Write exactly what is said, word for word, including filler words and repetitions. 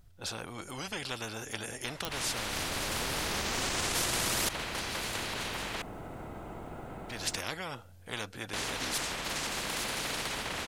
Altså, udvikler det, eller ændrer det sig? Bliver det stærkere, eller bliver det...